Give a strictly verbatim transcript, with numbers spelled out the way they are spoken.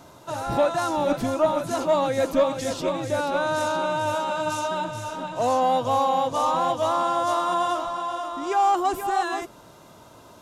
خودم و تو روزه های تو کشیدم آقا آقا یا حسین